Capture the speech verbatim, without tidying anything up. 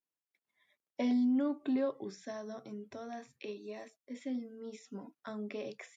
El núcleo usado en todas ellas es el mismo, aunque existen